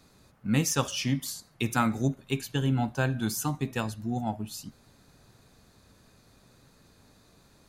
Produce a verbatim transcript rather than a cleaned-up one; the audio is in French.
Messerschütz est un groupe expérimental de Saint-Pétersbourg en Russie.